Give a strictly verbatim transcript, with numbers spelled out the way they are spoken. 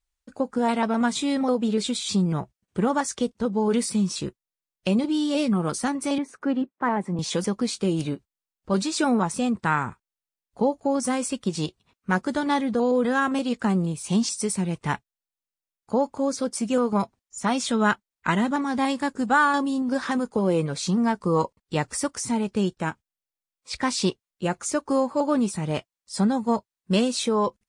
国アラバマ州モービル出身のプロバスケットボール選手。エヌビーエー のロサンゼルスクリッパーズに所属している。ポジションはセンター。高校在籍時、マクドナルドオールアメリカンに選出された。高校卒業後、最初はアラバマ大学バーミングハム校への進学を約束されていた。しかし、約束を反故にされ、その後、名将、